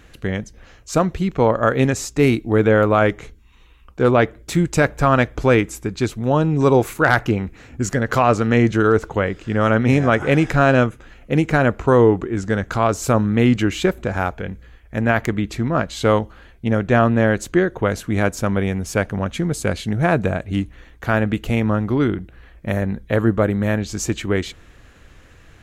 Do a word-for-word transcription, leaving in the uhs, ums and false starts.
experience. Some people are in a state where they're like, they're like two tectonic plates that just one little fracking is going to cause a major earthquake. You know what I mean? Yeah. Like any kind of any kind of probe is going to cause some major shift to happen, and that could be too much. So, you know, down there at Spirit Quest, we had somebody in the second Wachuma session who had that. He kind of became unglued, and everybody managed the situation.